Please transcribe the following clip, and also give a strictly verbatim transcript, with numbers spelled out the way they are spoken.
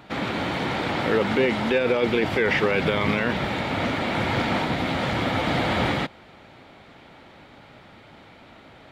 There's a big, dead, ugly fish right down there.